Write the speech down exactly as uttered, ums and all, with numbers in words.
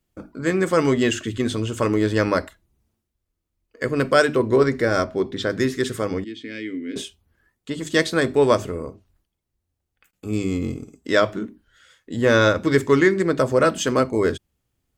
δεν είναι εφαρμογές που ξεκίνησαν ως εφαρμογές για Mac. Έχουν πάρει τον κώδικα από τις αντίστοιχες εφαρμογές σε iOS και έχει φτιάξει ένα υπόβαθρο η, η Apple για, που διευκολύνει τη μεταφορά του σε macOS.